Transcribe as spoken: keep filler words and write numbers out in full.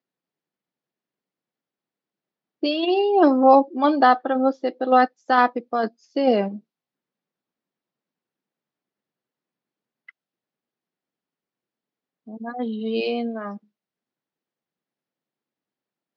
Sim, eu vou mandar para você pelo WhatsApp, pode ser? Imagina.